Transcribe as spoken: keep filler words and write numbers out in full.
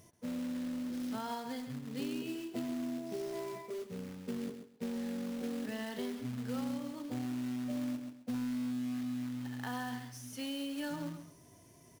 falling leaves, red and gold. I see your